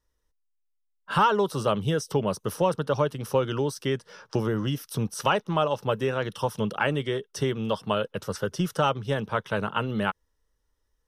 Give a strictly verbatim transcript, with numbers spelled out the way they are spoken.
Hallo zusammen, hier ist Thomas. Bevor es mit der heutigen Folge losgeht, wo wir Reef zum zweiten Mal auf Madeira getroffen und einige Themen nochmal etwas vertieft haben, hier ein paar kleine Anmerkungen.